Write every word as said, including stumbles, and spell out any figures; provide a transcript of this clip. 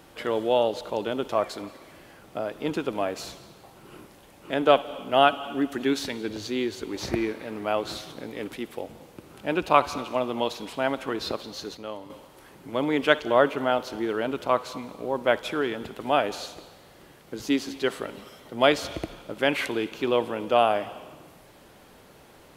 bacterial walls called endotoxin uh, into the mice, end up not reproducing the disease that we see in the mouse and in people. Endotoxin is one of the most inflammatory substances known. And when we inject large amounts of either endotoxin or bacteria into the mice, the disease is different. The mice eventually keel over and die,